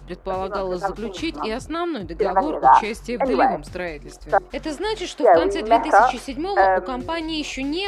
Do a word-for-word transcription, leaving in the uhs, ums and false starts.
предполагалось заключить и основной договор участия в долевом строительстве. Это значит, что в конце две тысячи седьмого у компании еще не